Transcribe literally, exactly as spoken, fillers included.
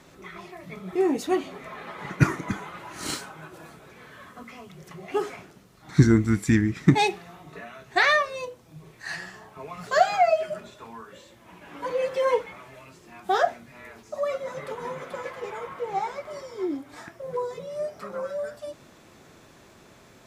Yeah, it's ready. He's on the T V. Hey. Hi. Hi. What are you doing? Huh? What are you doing with your little daddy? What are you doing with your